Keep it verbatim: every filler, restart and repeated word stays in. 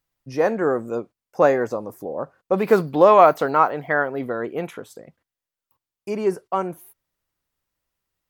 gender of the players on the floor, but because blowouts are not inherently very interesting. It is un-